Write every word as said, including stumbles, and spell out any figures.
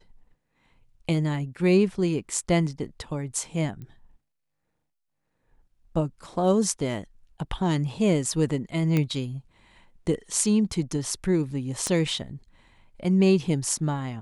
and I gravely extended it towards him, but closed it upon his with an energy that seemed to disprove the assertion and made him smile.